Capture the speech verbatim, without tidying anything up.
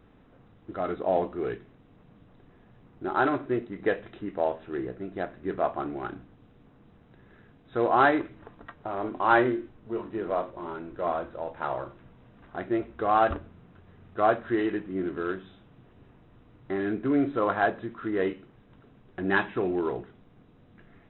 God is all good. Now, I don't think you get to keep all three. I think you have to give up on one. So I, um, I will give up on God's all power. I think God, God created the universe, and in doing so had to create a natural world.